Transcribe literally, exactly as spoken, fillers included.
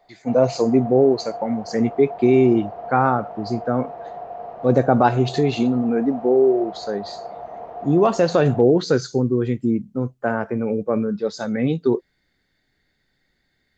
de fundação de bolsa, como C N P Q, CAPES, então pode acabar restringindo o número de bolsas. E o acesso às bolsas, quando a gente não está tendo um problema de orçamento,